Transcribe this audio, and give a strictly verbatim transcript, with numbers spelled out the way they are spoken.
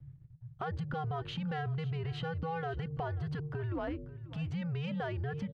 अज कामाक्षी मैम ने मेरे शा दौड़ा दे पंज चक्कर लवाए कि जे में लाइना च